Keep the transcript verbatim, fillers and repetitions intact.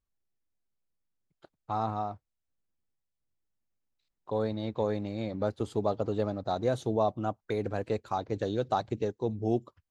हाँ हाँ। कोई नहीं कोई नहीं, बस तू सुबह का तुझे मैंने बता दिया, सुबह अपना पेट भर के खा के जाइयो ताकि तेरे को भूख